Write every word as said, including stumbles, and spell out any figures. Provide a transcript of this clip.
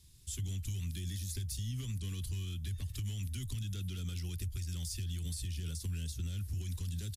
Second tour des législatives. Dans notre département, deux candidates de la majorité présidentielle iront siéger à l'Assemblée nationale pour une candidate